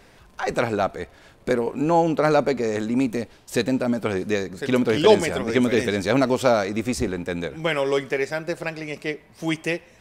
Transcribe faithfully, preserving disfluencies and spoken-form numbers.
Hay traslape, pero no un traslape que limite setenta metros de, de kilómetros de diferencia, de diferencia. Es una cosa difícil de entender. Bueno, lo interesante, Franklin, es que fuiste